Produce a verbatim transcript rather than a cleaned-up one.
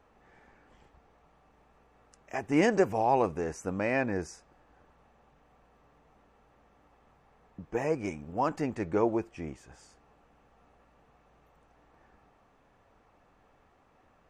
At the end of all of this, the man is begging, wanting to go with Jesus.